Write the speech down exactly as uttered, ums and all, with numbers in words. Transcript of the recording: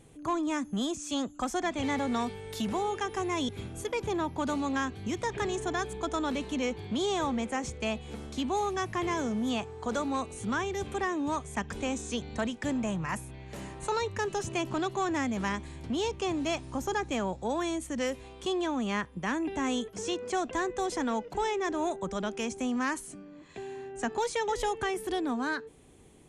婚や妊娠、子育てなどの希望が叶い、すべての子どもが豊かに育つことのできる三重を目指して、希望が叶う三重子どもスマイルプランを策定し取り組んでいます。その一環としてこのコーナーでは、三重県で子育てを応援する企業や団体、市長担当者の声などをお届けしています。さあ、今週ご紹介するのは